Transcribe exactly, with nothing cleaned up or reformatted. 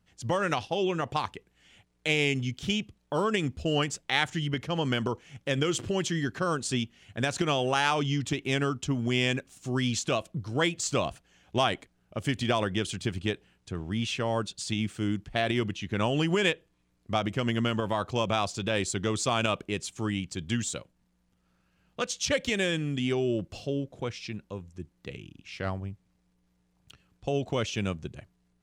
It's burning a hole in our pocket. And you keep earning points after you become a member, and those points are your currency, and that's going to allow you to enter to win free stuff. Great stuff, like a fifty dollars gift certificate to Richard's Seafood Patio, but you can only win it by becoming a member of our clubhouse today, so go sign up. It's free to do so. Let's check in on the old poll question of the day, shall we? Poll question of the day.